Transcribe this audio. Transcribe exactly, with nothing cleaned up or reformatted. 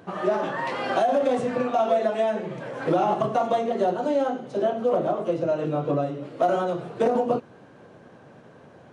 Yan. Alam mo guys, simpleng bagay lang yan. Diba? Kapag tambay ka dyan, ano yan? Sa dalam tulay, ako kayo sa lalim ng tulay. Parang ano. Pero kung pag